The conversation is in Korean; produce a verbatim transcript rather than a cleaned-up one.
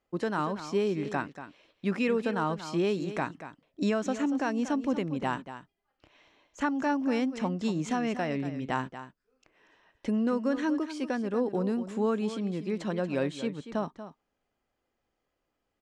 오전 아홉 시에 일 강, 육 일 오전 아홉 시에 이 강, 이어서 삼 강이 선포됩니다. 삼 강 후엔 정기 이사회가 열립니다. 등록은 한국 시간으로 오는 구월 이십육일 저녁 열 시부터